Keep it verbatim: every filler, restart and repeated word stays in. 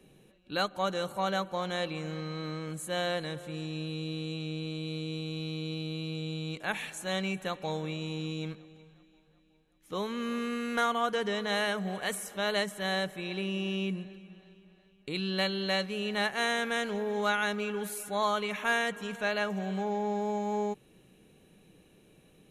لقد خلقنا الإنسان في أحسن تقويم ثم رددناه أسفل سافلين إلا الذين آمنوا وعملوا الصالحات فلهم